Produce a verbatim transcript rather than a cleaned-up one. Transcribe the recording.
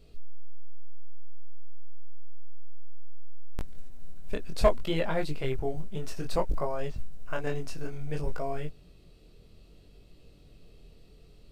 Fit the top gear outer cable into the top guide and then into the middle guide.